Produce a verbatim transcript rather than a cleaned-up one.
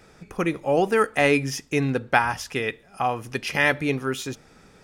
putting all their eggs in the basket of the champion versus